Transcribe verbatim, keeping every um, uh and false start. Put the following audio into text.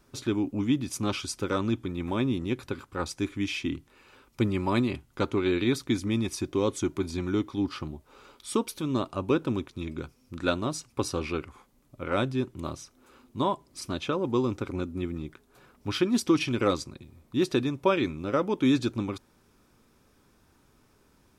счастливы увидеть с нашей стороны понимание некоторых простых вещей. Понимание, которое резко изменит ситуацию под землей к лучшему. Собственно, об этом и книга. Для нас, пассажиров. Ради нас. Но сначала был интернет-дневник. Машинисты очень разные. Есть один парень, на работу ездит на Мерседесе.